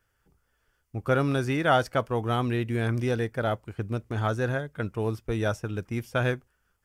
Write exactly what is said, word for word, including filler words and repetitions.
مکرم نظیر، آج کا programme radio Ahmadiyya لے کر آپ کی خدمت میں حاضر ہے۔ کنٹرولز پہ یاسر لطیف صاحب